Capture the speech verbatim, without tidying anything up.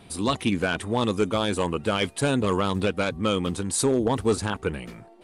It's lucky that one of the guys on the dive turned around at that moment and saw what was happening.